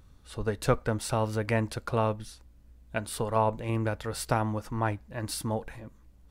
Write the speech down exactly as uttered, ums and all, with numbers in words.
So they took themselves again to clubs, and Surab aimed at Rustam with might and smote him.